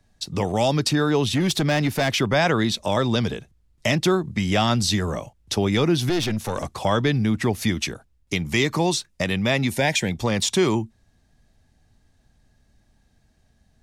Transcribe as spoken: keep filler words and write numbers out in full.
The raw materials used to manufacture batteries are limited. Enter Beyond Zero, Toyota's vision for a carbon-neutral future. In vehicles and in manufacturing plants, too.